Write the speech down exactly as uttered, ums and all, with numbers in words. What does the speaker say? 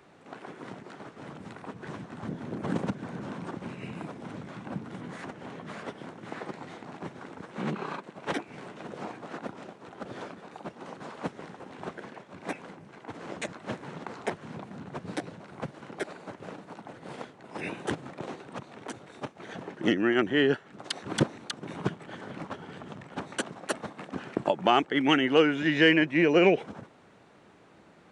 Getting around here. I'll bump him when he loses his energy a little.